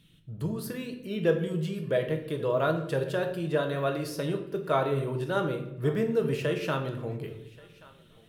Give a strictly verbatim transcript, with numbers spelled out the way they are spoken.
दूसरी ईडब्ल्यूजी बैठक के दौरान चर्चा की जाने वाली संयुक्त कार्य योजना में विभिन्न विषय शामिल होंगे।